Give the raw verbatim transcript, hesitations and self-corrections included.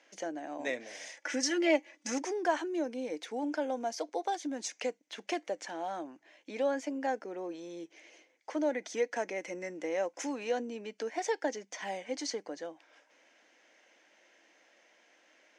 이잖아요. 네네. 그 중에 누군가 한 명이 좋은 칼럼만 쏙 뽑아주면 좋겠, 좋겠다 참 이런 생각으로 이 코너를 기획하게 됐는데요. 구 위원님이 또 해설까지 잘 해주실 거죠?